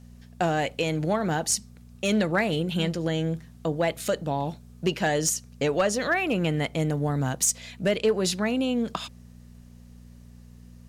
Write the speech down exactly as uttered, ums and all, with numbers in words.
uh, in warm-ups in the rain handling a wet football because it wasn't raining in the in the warm-ups, but it was raining